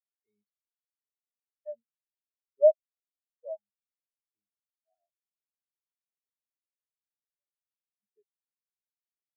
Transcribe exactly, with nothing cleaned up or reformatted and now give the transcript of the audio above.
is um, get from the uh,